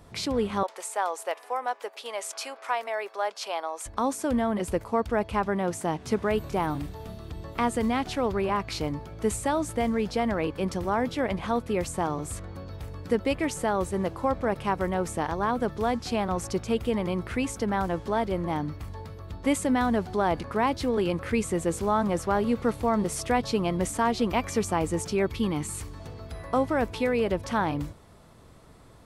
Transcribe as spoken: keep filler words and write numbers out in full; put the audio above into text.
actually help the cells that form up the penis' two primary blood channels, also known as the corpora cavernosa, to break down. As a natural reaction, the cells then regenerate into larger and healthier cells. The bigger cells in the corpora cavernosa allow the blood channels to take in an increased amount of blood in them. This amount of blood gradually increases as long as while you perform the stretching and massaging exercises to your penis. Over a period of time,